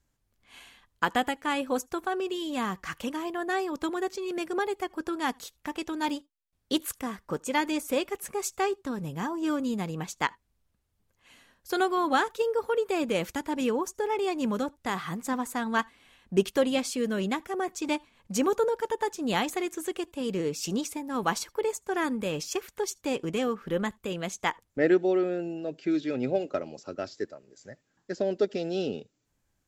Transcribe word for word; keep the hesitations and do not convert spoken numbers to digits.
温かいホストファミリーやかけがえのないお友達に恵まれたことがきっかけとなり、いつかこちらで生活がしたいと願うようになりました。その後、ワーキングホリデーで再びオーストラリアに戻った半沢さんは、ビクトリア州の田舎町で地元の方たちに愛され続けている老舗の和食レストランでシェフとして腕を振る舞っていました。メルボルンの求人を日本からも探してたんですね。でその時に